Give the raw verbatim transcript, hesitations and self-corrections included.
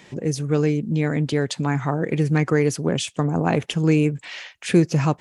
is really near and dear to my heart. It is my greatest wish for my life to leave truth to help